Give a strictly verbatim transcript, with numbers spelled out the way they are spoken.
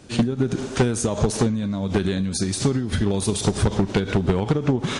hiljadite zaposlen je na odeljenju za istoriju Filozofskog fakulteta u Beogradu,